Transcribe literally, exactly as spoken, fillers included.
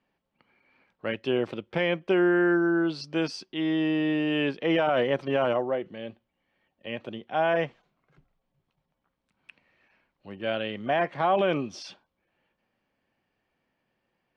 Right there for the Panthers. This is A I, Anthony I. All right, man. Anthony I. We got a Mack Hollins.